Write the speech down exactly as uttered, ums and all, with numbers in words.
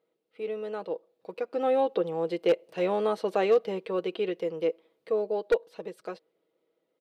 フィルムなど顧客の用途に応じて多様な素材を提供できる点で競合と差別化。